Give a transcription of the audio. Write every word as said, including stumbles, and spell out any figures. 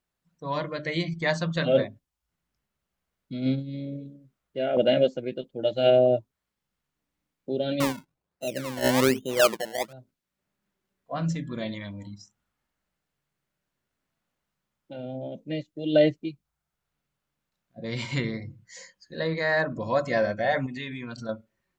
तो और बताइए क्या सब चल रहा और है। हम्म, क्या बताएं, बस अभी तो थोड़ा सा पुरानी अपनी मेमोरीज को याद कर रहा था। कौन सी पुरानी मेमोरीज? अ, अपने स्कूल लाइफ की। अरे उसके लिए क्या यार, बहुत याद आता है मुझे भी। मतलब